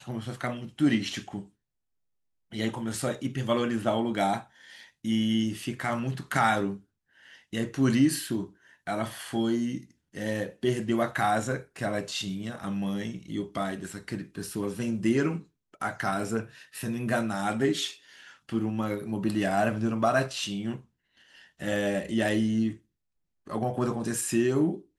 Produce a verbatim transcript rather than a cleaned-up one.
Começou a ficar muito turístico. E aí começou a hipervalorizar o lugar e ficar muito caro. E aí por isso ela foi, é, perdeu a casa que ela tinha, a mãe e o pai dessa cri- pessoa venderam a casa sendo enganadas por uma imobiliária, venderam baratinho. É, e aí alguma coisa aconteceu